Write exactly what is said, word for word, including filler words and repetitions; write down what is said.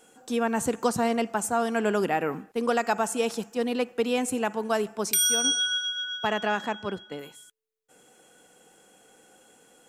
que iban a hacer cosas en el pasado y no lo lograron. Tengo la capacidad de gestión y la experiencia y la pongo a disposición para trabajar por ustedes.